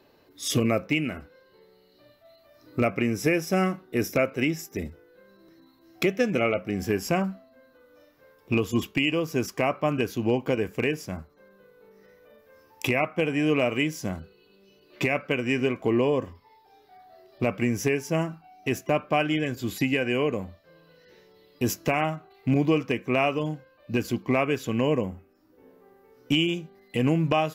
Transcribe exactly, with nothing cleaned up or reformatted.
Sonatina. La princesa está triste. ¿Qué tendrá la princesa? Los suspiros escapan de su boca de fresa, que ha perdido la risa, que ha perdido el color. La princesa está pálida en su silla de oro. Está mudo el teclado de su clave sonoro. Y en un vaso